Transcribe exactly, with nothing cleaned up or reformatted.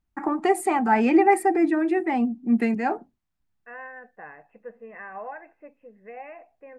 acontecendo. Aí ele vai saber de onde vem, entendeu? Ah, tá. Tipo assim, a hora que você estiver